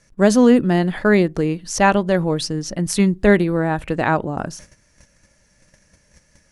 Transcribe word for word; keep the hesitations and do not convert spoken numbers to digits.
Resolute men hurriedly saddled their horses, and soon thirty were after the outlaws.